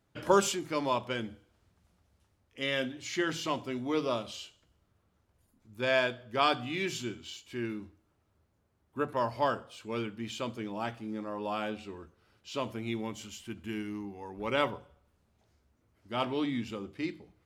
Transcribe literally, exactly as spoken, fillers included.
a person come up and and share something with us that God uses to grip our hearts, whether it be something lacking in our lives or something he wants us to do or whatever. God will use other people.